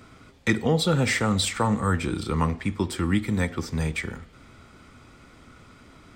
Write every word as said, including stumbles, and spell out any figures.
It also has shown strong urges among people to reconnect with nature.